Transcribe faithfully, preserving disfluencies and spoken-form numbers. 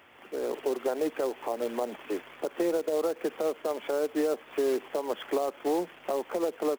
اورګانیک او قانونمند شي. په تیره دوره کې تاسو هم شاید یاست چې څه مشکلات وو او کله کله